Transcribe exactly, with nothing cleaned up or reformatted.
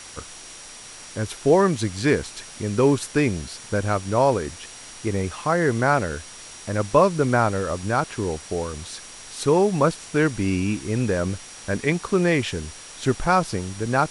As forms exist in those things that have knowledge in a higher manner and above the manner of natural forms, so must there be in them an inclination surpassing the natural